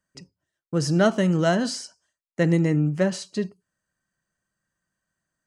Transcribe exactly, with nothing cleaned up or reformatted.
was nothing less than an invested